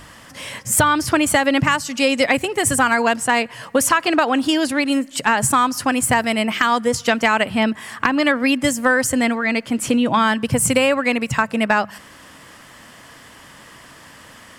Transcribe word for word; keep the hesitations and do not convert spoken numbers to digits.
Psalms twenty-seven, and Pastor Jay, I think this is on our website, was talking about when he was reading uh, Psalms twenty-seven and how this jumped out at him. I'm going to read this verse and then we're going to continue on, because today we're going to be talking about